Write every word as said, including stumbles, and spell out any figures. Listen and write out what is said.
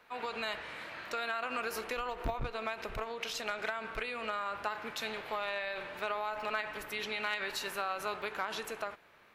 Ugodne, to je naravno rezultiralo pobedom, eto prvo učešće na Grand Prix-u, na takmičenju koje je verovatno najprestižnije, najveće za, za odbojkašice. Tako.